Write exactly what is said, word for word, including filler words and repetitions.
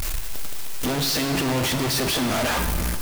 Eu sempre vou te decepcionar.